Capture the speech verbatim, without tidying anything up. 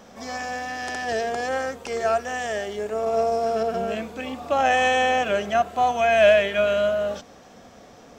Che aleiro in primavera,